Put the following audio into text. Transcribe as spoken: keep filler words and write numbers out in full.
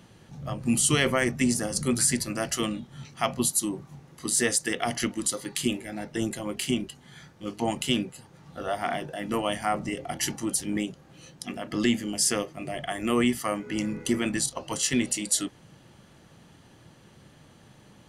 um, whomsoever it is that is going to sit on that throne happens to possess the attributes of a king. And I think I'm a king, I'm a born king. I, I know I have the attributes in me, and I believe in myself, and I, I know if I'm being given this opportunity to